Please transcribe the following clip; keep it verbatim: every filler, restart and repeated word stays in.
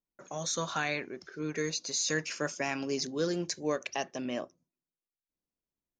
It also hired recruiters to search for families willing to work at the mill.